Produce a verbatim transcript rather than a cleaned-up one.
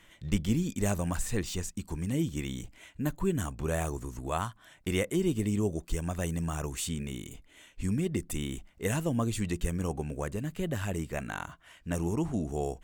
Digiri irathoma Celsius ikumi na igĩrĩ na kwĩna mbura ya gũthuthua ĩrĩa ĩrĩgĩrĩirwo gũkĩa mathaa-inĩ ma rũcinĩ. Humidity irathoma gĩcunjĩ kĩa mĩrongo mũgwanja na kenda harĩ igana, na ruo rũhuho